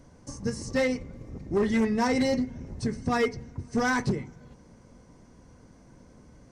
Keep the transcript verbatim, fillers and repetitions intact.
The state were united to fight fracking.